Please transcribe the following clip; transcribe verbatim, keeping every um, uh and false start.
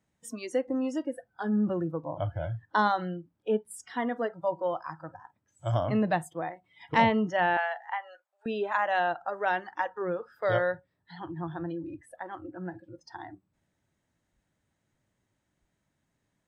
this music. The music is unbelievable. Okay. Um, it's kind of like vocal acrobatics uh-huh. in the best way. Cool. And uh, and we had a, a run at Baruch for yep. I don't know how many weeks. I don't. I'm not good with time.